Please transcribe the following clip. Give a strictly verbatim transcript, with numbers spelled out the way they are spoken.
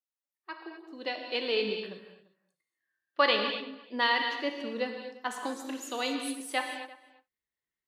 A cultura helênica. Porém, na arquitetura, as construções se